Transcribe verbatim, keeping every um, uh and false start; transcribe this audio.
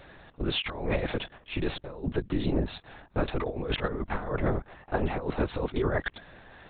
With a strong effort, she dispelled the dizziness that had almost overpowered her, and held herself erect.